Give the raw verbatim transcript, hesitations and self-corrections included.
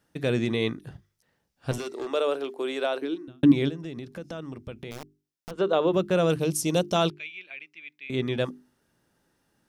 கருதினேன். ஹசரத் உமர் அவர்கள் கூறுகிறார்கள், நான் எழுந்து நிற்கத்தான் முற்பட்டேன். ஹசரத் அபூபக்கர் அவர்கள் சினத்தால் கையில் அடித்துவிட்டு என்னிடம்